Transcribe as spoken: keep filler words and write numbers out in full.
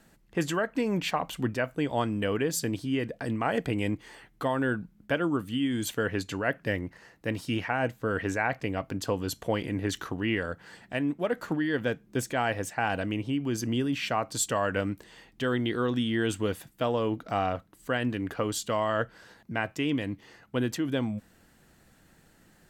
His directing chops were definitely on notice, and he had, in my opinion, garnered better reviews for his directing than he had for his acting up until this point in his career. And what a career that this guy has had. I mean, he was immediately shot to stardom during the early years with fellow uh, friend and co-star Matt Damon, when the two of them